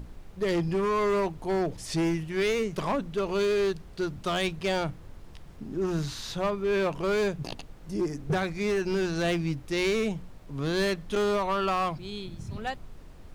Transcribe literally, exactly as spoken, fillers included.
Des nouveaux locaux situés trente rue de Tréquin. Nous sommes heureux d'accueillir nos invités. Vous êtes toujours là? Oui, ils sont là.